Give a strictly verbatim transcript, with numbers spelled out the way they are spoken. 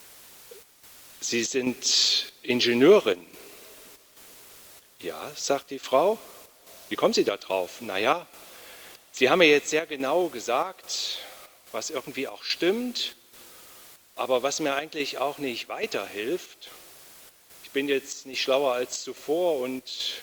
Sie sind Ingenieurin. Ja, sagt die Frau. Wie kommen Sie da drauf? Naja, Sie haben mir jetzt sehr genau gesagt, was irgendwie auch stimmt, aber was mir eigentlich auch nicht weiterhilft. Ich bin jetzt nicht schlauer als zuvor und